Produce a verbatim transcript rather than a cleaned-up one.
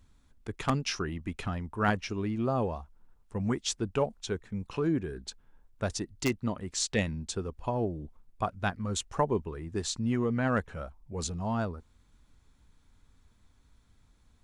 The country became gradually lower, from which the doctor concluded that it did not extend to the pole, but that most probably this new America was an island.